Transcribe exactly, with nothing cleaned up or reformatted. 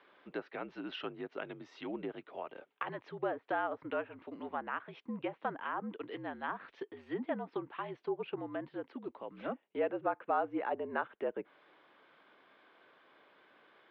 Und das Ganze ist schon jetzt eine Mission der Rekorde. Anne Zuber ist da aus dem Deutschlandfunk Nova Nachrichten. Gestern Abend und in der Nacht sind ja noch so ein paar historische Momente dazugekommen, ne? Ja, das war quasi eine Nacht der Rekorde.